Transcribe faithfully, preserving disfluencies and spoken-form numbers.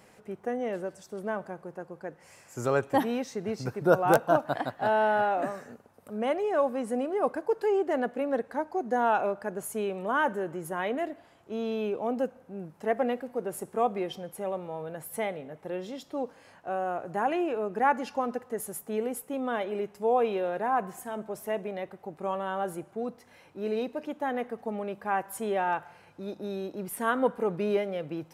Pitanje je, zato što znam kako je tako kad se zaleti. Diši, diši ti polako. Meni je ovaj zanimljivo kako to ide, na primjer, kako da kada si mlad dizajner i onda treba nekako da se probiješ na celom na sceni, na tržištu. Da li gradiš kontakte sa stilistima ili tvoj rad sam po sebi nekako pronalazi put ili ipak i ta neka komunikacija i, i, i samo probijanje bitno?